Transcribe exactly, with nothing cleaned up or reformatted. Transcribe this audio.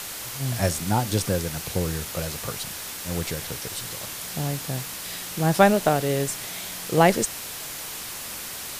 mm. as not just as an employer, but as a person, and what your expectations are. I like that. My final thought is, life is